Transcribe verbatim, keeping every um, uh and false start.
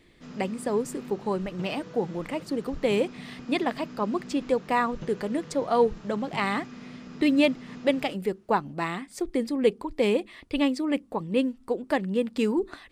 đánh dấu sự phục hồi mạnh mẽ của nguồn khách du lịch quốc tế, nhất là khách có mức chi tiêu cao từ các nước châu Âu, Đông Bắc Á. Tuy nhiên, bên cạnh việc quảng bá, xúc tiến du lịch quốc tế, thì ngành du lịch Quảng Ninh cũng cần nghiên cứu